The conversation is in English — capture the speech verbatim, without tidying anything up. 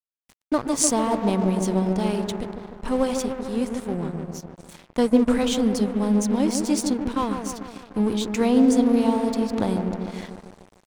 Not the sad memories of old age, but poetic, youthful ones, those impressions of one's most distant past in which dreams and realities blend,